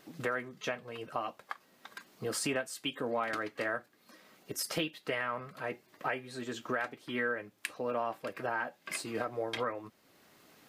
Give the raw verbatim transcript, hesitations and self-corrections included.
very gently up. You'll see that speaker wire right there. It's taped down. I, I usually just grab it here and pull it off like that so you have more room.